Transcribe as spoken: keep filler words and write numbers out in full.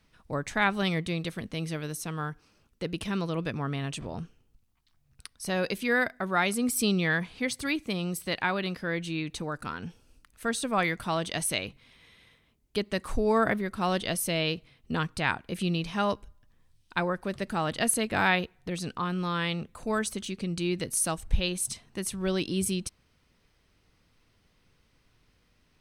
or traveling or doing different things over the summer that become a little bit more manageable. So if you're a rising senior, here's three things that I would encourage you to work on. First of all, your college essay. Get the core of your college essay knocked out. If you need help, I work with the college essay guy. There's an online course that you can do that's self-paced, that's really easy to